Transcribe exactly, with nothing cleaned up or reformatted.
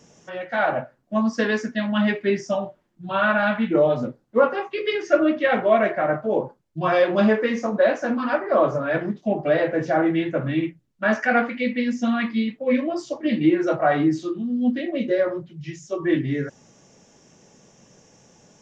Cara, quando você vê, você tem uma refeição maravilhosa. Eu até fiquei pensando aqui agora, cara, pô, uma, uma refeição dessa é maravilhosa, né? É muito completa, te alimenta bem. Mas, cara, fiquei pensando aqui, pô, e uma sobremesa para isso? Não, não tenho uma ideia muito de sobremesa.